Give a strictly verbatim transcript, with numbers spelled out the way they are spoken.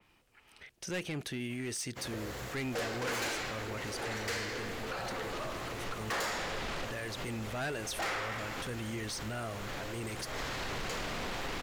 Today I came to U S C to bring the awareness about what is going on in the Democratic Republic of Congo. There has been violence for over twenty years now. I mean,